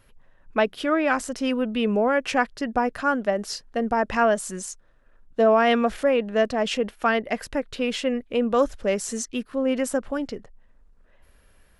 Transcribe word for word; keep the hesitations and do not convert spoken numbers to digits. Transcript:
My curiosity would be more attracted by convents than by palaces, though I am afraid that I should find expectation in both places equally disappointed.